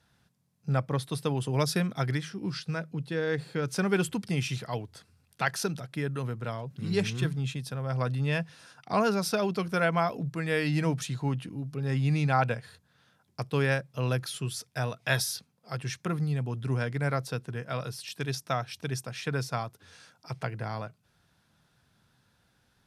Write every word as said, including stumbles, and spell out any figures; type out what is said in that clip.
Naprosto s tebou souhlasím. A když už jsme u těch cenově dostupnějších aut, tak jsem taky jedno vybral, mm-hmm. ještě v nižší cenové hladině, ale zase auto, které má úplně jinou příchuť, úplně jiný nádech. A to je Lexus L S. Ať už první nebo druhé generace, tedy L S čtyři sta, čtyři sta šedesát a tak dále.